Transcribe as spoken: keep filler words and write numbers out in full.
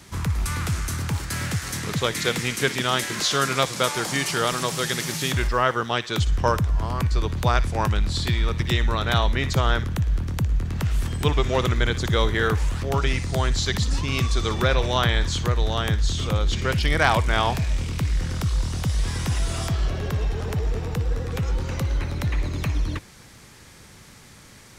Looks like seventeen fifty-nine concerned enough about their future. I don't know if they're going to continue to drive or might just park onto the platform and see, let the game run out. Meantime, a little bit more than a minute to go here. forty point one six to the Red Alliance. Red Alliance uh, stretching it out now.